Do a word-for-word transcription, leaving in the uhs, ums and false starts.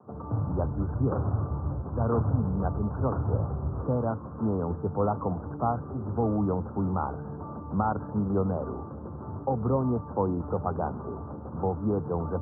Jak już wiesz, zarobili na tym krosie. Teraz śmieją się Polakom w twarz i zwołują swój marsz. Marsz milionerów. Obronię swojej propagandy, bo wiedzą, że